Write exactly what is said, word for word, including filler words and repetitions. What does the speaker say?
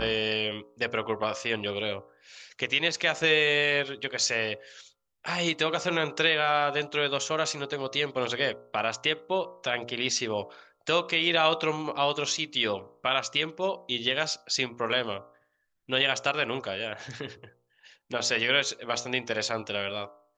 de, de preocupación, yo creo. Que tienes que hacer, yo qué sé, ay, tengo que hacer una entrega dentro de dos horas y no tengo tiempo, no sé qué. Paras tiempo, tranquilísimo. Tengo que ir a otro, a otro sitio, paras tiempo y llegas sin problema. No llegas tarde nunca ya. No sé, yo creo que es bastante interesante, la verdad.